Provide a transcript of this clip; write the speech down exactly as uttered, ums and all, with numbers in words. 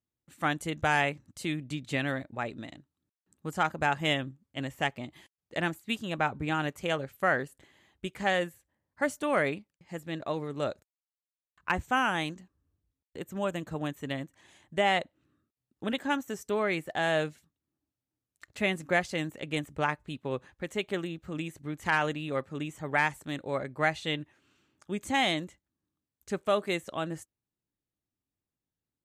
fronted by two degenerate white men. We'll talk about him in a second. And I'm speaking about Breonna Taylor first because her story has been overlooked. I find it's more than coincidence that when it comes to stories of transgressions against Black people, particularly police brutality or police harassment or aggression, we tend to focus on the